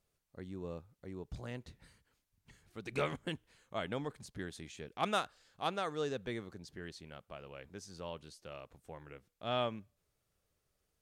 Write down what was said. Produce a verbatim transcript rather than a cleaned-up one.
Are you a are you a plant for the government? All right, no more conspiracy shit. I'm not I'm not really that big of a conspiracy nut, by the way. This is all just uh, performative. Um,